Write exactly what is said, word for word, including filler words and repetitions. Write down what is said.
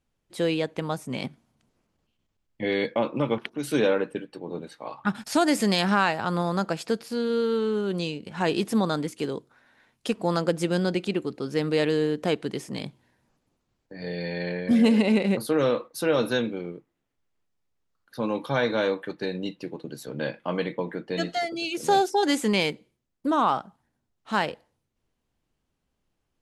ちょいやってますね。えー、あ、なんか複数やられてるってことですか？あ、そうですね。はい。あの、なんか一つに、はい、いつもなんですけど、結構なんか自分のできることを全部やるタイプですね。えー、それは、それは全部、その海外を拠点にっていうことですよね。アメリカを拠点にってこ絶対に、とですよね。そうそうですね。まあ、はい。